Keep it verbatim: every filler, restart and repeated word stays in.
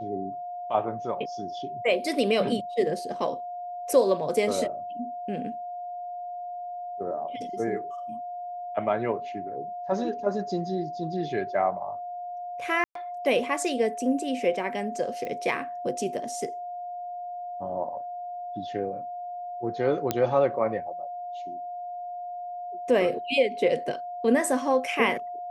发生这种事情。对，就是你没有意识的时候、嗯、做了某件事情。嗯，对啊，所以还蛮有趣的。他是他是经济经济学家吗？他对他是一个经济学家跟哲学家，我记得是。哦，的确，我觉得我觉得他的观点还蛮有趣的。对，我也觉得。我那时候看